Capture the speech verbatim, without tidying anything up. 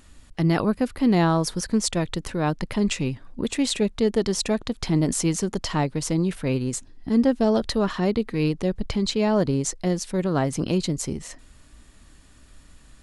A network of canals was constructed throughout the country, which restricted the destructive tendencies of the Tigris and Euphrates and developed to a high degree their potentialities as fertilizing agencies.